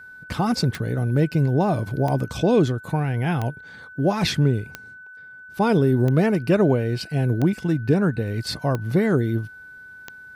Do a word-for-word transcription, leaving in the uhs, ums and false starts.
Concentrate on making love while the clothes are crying out, "Wash me." Finally, romantic getaways and weekly dinner dates are very